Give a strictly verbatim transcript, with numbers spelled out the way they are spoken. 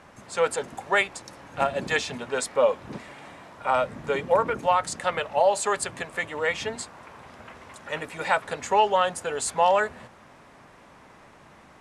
So it's a great uh, addition to this boat. Uh, the orbit blocks come in all sorts of configurations, and if you have control lines that are smaller,